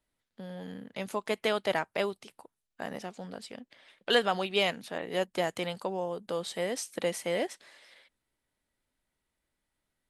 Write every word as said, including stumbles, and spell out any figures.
un enfoque teoterapéutico en esa fundación. Les va muy bien, o sea, ya, ya tienen como dos sedes, tres sedes.